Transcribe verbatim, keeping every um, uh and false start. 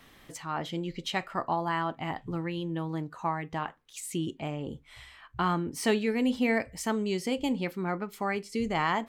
And you could check her all out at lorene nolan carr dot c a. Um, so you're going to hear some music and hear from her. Before I do that,